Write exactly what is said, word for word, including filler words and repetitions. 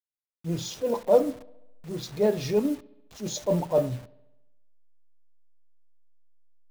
yusfelqem, yusgerjem, s usqemqem.